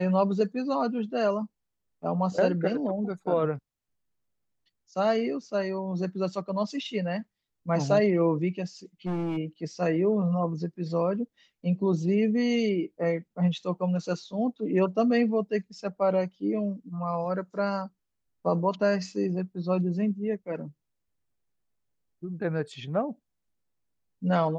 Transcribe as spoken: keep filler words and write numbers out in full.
novos episódios dela. É uma série bem longa, cara. Saiu, saiu uns episódios, só que eu não assisti, né? Mas uhum. saiu, eu vi que, que, que saiu os novos episódios. Inclusive, é, a gente tocamos nesse assunto, e eu também vou ter que separar aqui um, uma hora para botar esses episódios em dia, cara. Tu não terminou de assistir, não? Não,